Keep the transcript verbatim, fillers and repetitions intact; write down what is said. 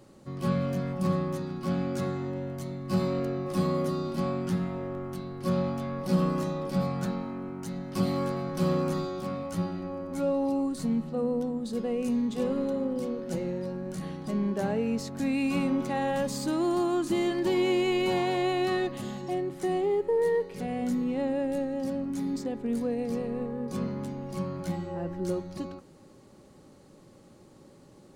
Rows and flows of angel hair and ice cream castles in the air and feather canyons everywhere. I've looked at